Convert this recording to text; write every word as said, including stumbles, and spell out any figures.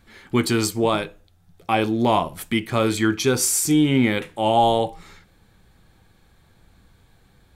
which is what I love, because you're just seeing it all